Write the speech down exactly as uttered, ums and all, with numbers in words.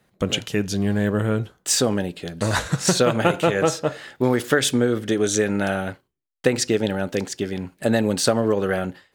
Bunch yeah. of kids in your neighborhood? So many kids. so many kids. When we first moved, it was in uh, Thanksgiving, around Thanksgiving. And then when summer rolled around,